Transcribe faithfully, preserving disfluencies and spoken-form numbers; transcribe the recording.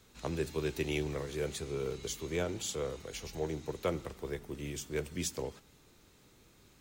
Hem de poder tenir una residència d'estudiants, això és molt important per poder acollir estudiants, vist el